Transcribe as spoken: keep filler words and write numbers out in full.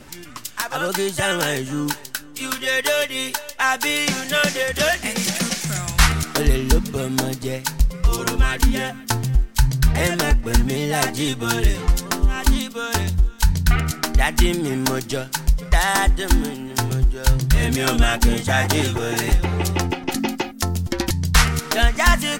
Aboki Shama you. You the dirty, I be you know the dirty. Ole lobo moje, oro madia. E ma pe mi la jibole, jibole. Daddy mi mojo, daddy mi mojo. Emi o ma ke jibole. Don't just